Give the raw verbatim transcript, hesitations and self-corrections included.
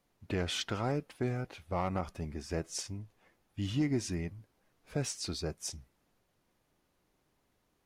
Der Streitwert war nach den Gesetzen, wie hier gesehen, festzusetzen.